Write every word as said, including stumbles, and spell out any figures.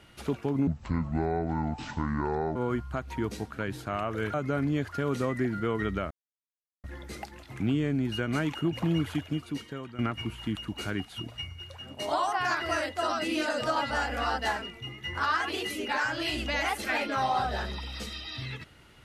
Što pognute glave očajao i patio pokraj Save, a da nije hteo da ode iz Beograda. Nije ni za najkrupniju sitnicu hteo da napusti Čukaricu. O, kako je to bio dobar rodan, Adi Ciganlić beskrajno odan.